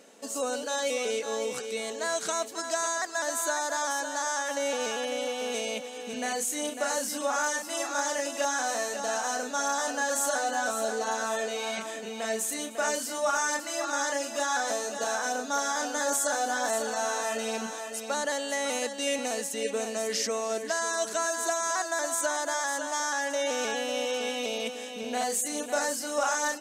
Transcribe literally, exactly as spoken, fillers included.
گناہی اوختی نخفگان سرالانے نصیب زوانی مرگان دارمان سرالانے نصیب زوانی مرگان دارمان سرالانے سپرلے دی نصیب نشولا خزان سرالانے نصیب زوانی